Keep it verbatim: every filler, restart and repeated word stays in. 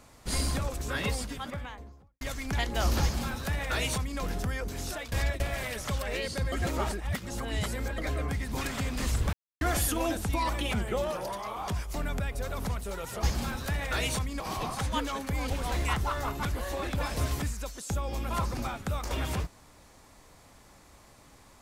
Nice. Tendo. Nice. You're so fucking good. Nice. This is up for show. I'm not talking about luck.